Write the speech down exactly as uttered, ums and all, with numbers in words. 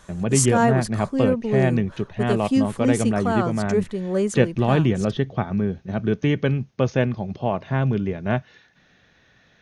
ไม่ได้เยอะมากนะครับเปิดแค่ หนึ่งจุดห้า ล็อตเนาะก็ได้กำไรอยู่ที่ประมาณเจ็ดร้อยเหรียญเราเช็คขวามือนะครับหรือตีเป็นเปอร์เซ็นต์ของพอร์ต ห้าหมื่น เหรียญนะ